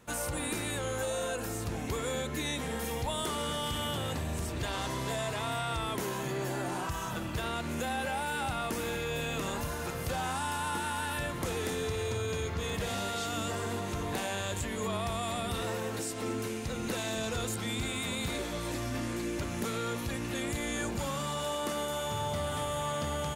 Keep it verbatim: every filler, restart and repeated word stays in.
The Spirit working as one. It's not that I will, not that I will, but thy will be done as you are. Let us be perfectly one.